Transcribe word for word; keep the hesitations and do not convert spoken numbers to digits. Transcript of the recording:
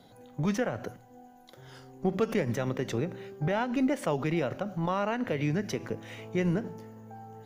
ഗുജറാത്ത്. മുപ്പത്തി അഞ്ചാമത്തെ ചോദ്യം, ബാങ്കിൻ്റെ സൗകര്യാർത്ഥം മാറാൻ കഴിയുന്ന ചെക്ക് എന്ന്